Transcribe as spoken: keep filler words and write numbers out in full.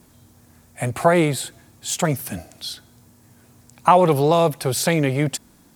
And praise strengthens. I would have loved to have seen a YouTube